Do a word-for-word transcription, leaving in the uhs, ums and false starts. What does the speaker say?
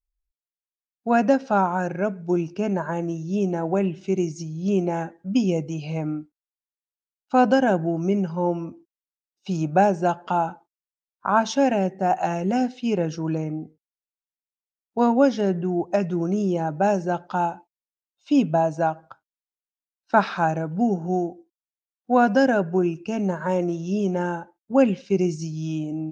ودفع الرب الكنعانيين والفريزيين بيدهم، فضربوا منهم في بازق عشرة آلاف رجل، ووجدوا أدوني بازق في بازق، فحاربوه وضربوا الكنعانيين والفريزيين.